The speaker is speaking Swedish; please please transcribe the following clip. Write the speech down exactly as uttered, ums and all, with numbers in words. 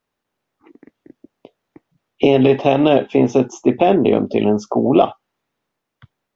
Enligt henne finns ett stipendium till en skola.